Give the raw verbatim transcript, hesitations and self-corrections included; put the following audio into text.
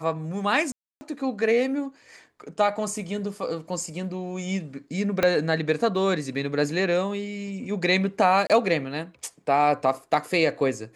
mais alto que o Grêmio tá conseguindo, conseguindo ir, ir no, na Libertadores e bem no Brasileirão, e, e o Grêmio tá... É o Grêmio, né? Tá, tá, tá feia a coisa.